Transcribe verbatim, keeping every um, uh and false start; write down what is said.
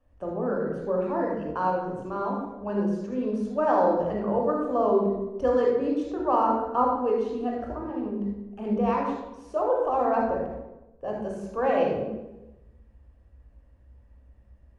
The words were hardly out of his mouth when the stream swelled and overflowed till it reached the rock up which he had climbed, and dashed so far up it that the spray